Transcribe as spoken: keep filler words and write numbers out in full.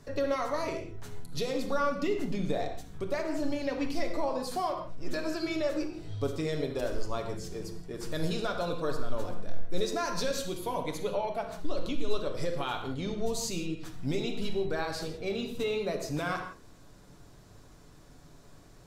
they're not right. James Brown didn't do that. But that doesn't mean that we can't call this funk. That doesn't mean that we, but to him it does. It's like it's, it's, it's, and he's not the only person I know like that. And it's not just with funk, it's with all kinds. Look, you can look up hip hop and you will see many people bashing anything that's not